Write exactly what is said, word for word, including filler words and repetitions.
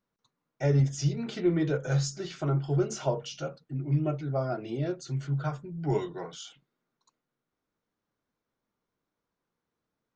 Er liegt sieben Kilometer östlich von der Provinzhauptstadt in unmittelbarer Nähe zum Flughafen Burgos.